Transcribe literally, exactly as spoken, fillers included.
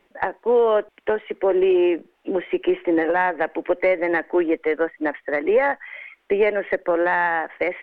Ακούω τόση πολύ μουσική στην Ελλάδα που ποτέ δεν ακούγεται εδώ στην Αυστραλία. Πηγαίνω σε πολλά festival